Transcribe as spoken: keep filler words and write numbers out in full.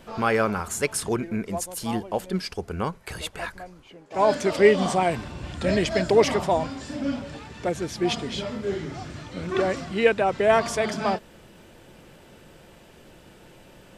Meier nach sechs Runden ins Ziel auf dem Struppener Kirchberg. Ich darf zufrieden sein, denn ich bin durchgefahren. Das ist wichtig. Und der, hier der Berg sechsmal.